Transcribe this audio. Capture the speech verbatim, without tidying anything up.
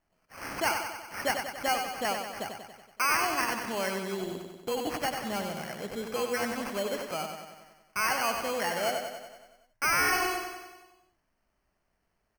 So, so, so, so, so, I had for you Baby Steps Millionaire, which is Dave Ramsey's latest book. I also read it. I